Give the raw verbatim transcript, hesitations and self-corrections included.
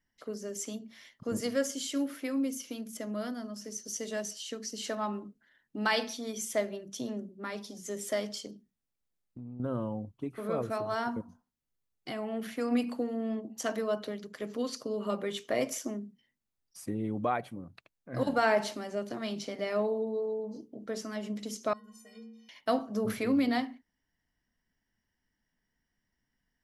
assim. Inclusive, eu assisti um filme esse fim de semana, não sei se você já assistiu, que se chama Mike dezessete, Mike dezessete. Não. O que que Ouviu fala sobre esse falar? filme? É um filme com, sabe o ator do Crepúsculo, Robert Pattinson? Sei, o Batman. O Batman, exatamente. Ele é o, o personagem principal da série. É um- do filme, Entendi. né?